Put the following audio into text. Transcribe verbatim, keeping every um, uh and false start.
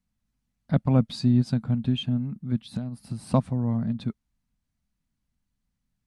Epilepsy is a condition which sends the sufferer into